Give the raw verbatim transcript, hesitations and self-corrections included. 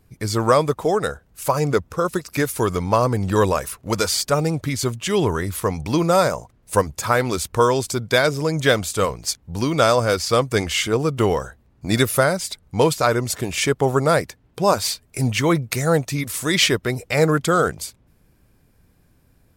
is around the corner. Find the perfect gift for the mom in your life with a stunning piece of jewelry from Blue Nile. From timeless pearls to dazzling gemstones, Blue Nile has something she'll adore. Need it fast? Most items can ship overnight. Plus, enjoy guaranteed free shipping and returns.